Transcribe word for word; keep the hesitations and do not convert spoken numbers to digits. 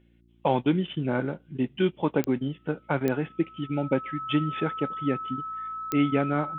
En demi-finale, les deux protagonistes avaient respectivement battu Jennifer Capriati et Yana